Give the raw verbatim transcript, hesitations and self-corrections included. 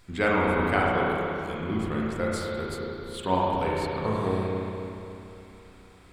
In general, for Catholic and Lutherans, that's that's a strong place. Uh-huh.